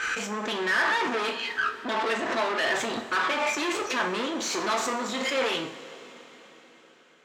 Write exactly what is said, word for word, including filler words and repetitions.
Não tem nada a ver uma coisa com a outra. Assim, até fisicamente nós somos diferentes.